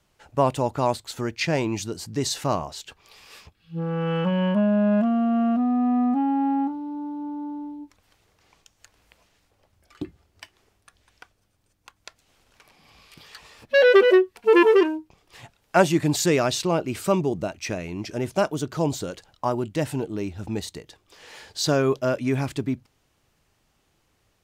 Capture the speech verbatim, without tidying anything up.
Bartók asks for a change that's this fast. As you can see, I slightly fumbled that change, and if that was a concert, I would definitely have missed it. So uh, you have to be